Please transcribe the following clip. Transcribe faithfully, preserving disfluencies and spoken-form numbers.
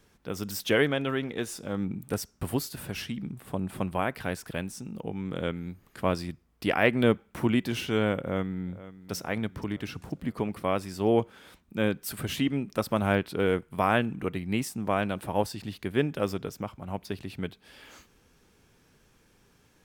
Also das Gerrymandering ist ähm, das bewusste Verschieben von, von Wahlkreisgrenzen, um ähm, quasi die eigene politische, ähm, das eigene politische Publikum quasi so äh, zu verschieben, dass man halt äh, Wahlen oder die nächsten Wahlen dann voraussichtlich gewinnt. Also das macht man hauptsächlich mit